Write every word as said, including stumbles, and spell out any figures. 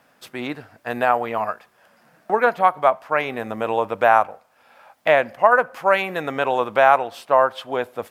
speed, and now we aren't. We're going to talk about praying in the middle of the battle. And part of praying in the middle of the battle starts with the